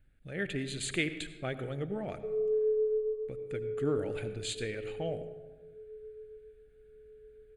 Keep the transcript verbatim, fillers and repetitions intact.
Laertes escaped by going abroad, but the girl had to stay at home.